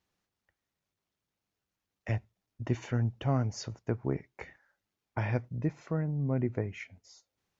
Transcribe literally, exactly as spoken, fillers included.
At different times of the week, I have different motivations.